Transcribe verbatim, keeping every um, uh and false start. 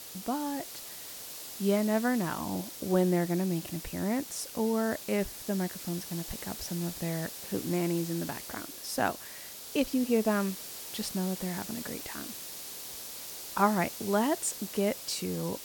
but you never know when they're going to make an appearance or if the microphone's going to pick up some of their hootenannies in the background. So if you hear them, just know that they're having a great time. All right, let's get to